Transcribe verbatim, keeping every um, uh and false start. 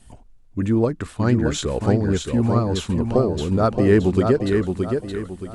Would you like to find yourself only a few miles from the pole and not be able to get to it?